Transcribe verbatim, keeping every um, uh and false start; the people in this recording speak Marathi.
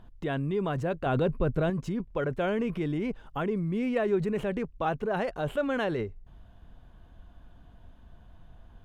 त्यांनी माझ्या कागदपत्रांची पडताळणी केली आणि मी या योजनेसाठी पात्र आहे असं म्हणाले.